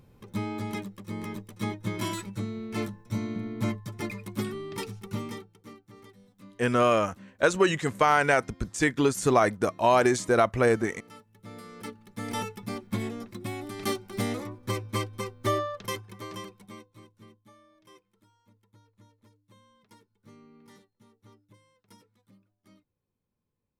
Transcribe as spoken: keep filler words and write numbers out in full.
And uh, that's where you can find out the particulars to like the artists that I play at the end.